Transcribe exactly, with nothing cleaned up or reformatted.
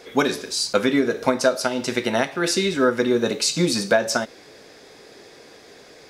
What is this? A video that points out scientific inaccuracies or a video that excuses bad science?